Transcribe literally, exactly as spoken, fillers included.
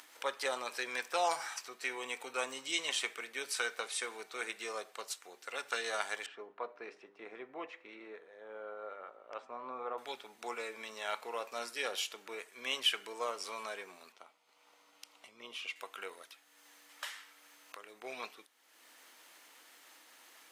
подтянутый металл, тут его никуда не денешь, и придется это все в итоге делать под споттер. Это я решил потестить и грибочки, и э, основную работу более-менее аккуратно сделать, чтобы меньше была зона ремонта и меньше шпаклевать. По-любому тут